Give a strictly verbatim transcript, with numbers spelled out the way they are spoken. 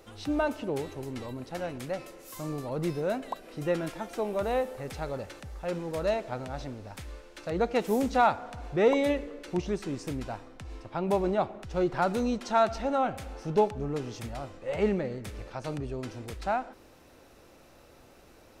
십만 킬로미터 조금 넘은 차량인데 전국 어디든 비대면 탁송거래, 대차거래, 할부거래 가능하십니다. 자, 이렇게 좋은 차 매일 보실 수 있습니다. 자, 방법은요, 저희 다둥이차 채널 구독 눌러주시면 매일매일 이렇게 가성비 좋은 중고차